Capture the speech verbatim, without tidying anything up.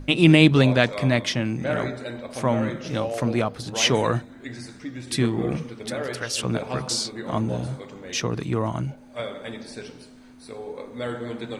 enabling that connection, you know, from you know from the opposite shore to, to terrestrial networks on the shore that you're on. Any decisions. So uh, married women did not